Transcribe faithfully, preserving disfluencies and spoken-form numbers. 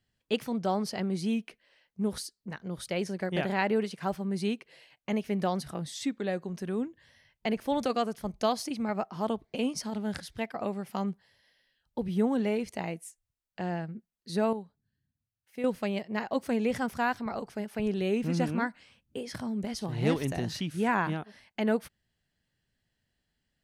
Ik vond dans en muziek nog, nou, nog steeds, want ik werk ja. bij de radio, dus ik hou van muziek. En ik vind dansen gewoon superleuk om te doen. En ik vond het ook altijd fantastisch, maar we hadden opeens hadden we een gesprek erover van op jonge leeftijd um, zo veel van je, nou ook van je lichaam vragen, maar ook van, van je leven, mm-hmm. zeg maar, is gewoon best wel heel heftig. Intensief. Ja. ja. En ook